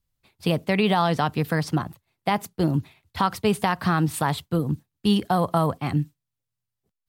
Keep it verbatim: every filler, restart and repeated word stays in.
to get thirty dollars off your first month. That's Boom. Talkspace.com slash boom. B O O M.